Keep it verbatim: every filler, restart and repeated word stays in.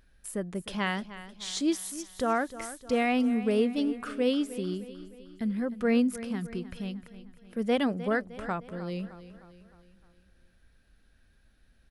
said the cat. "She's stark, staring, raving crazy, and her brains can't be pink, for they don't work properly."